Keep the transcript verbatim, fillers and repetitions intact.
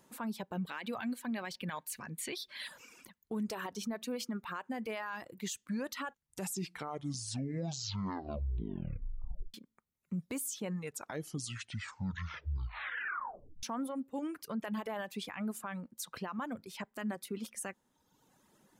Ich habe beim Radio angefangen, da war ich genau zwanzig. Und da hatte ich natürlich einen Partner, der gespürt hat, dass ich gerade so sehr ein bisschen jetzt eifersüchtig würde ich nicht. Schon so ein Punkt. Und dann hat er natürlich angefangen zu klammern. Und ich habe dann natürlich gesagt,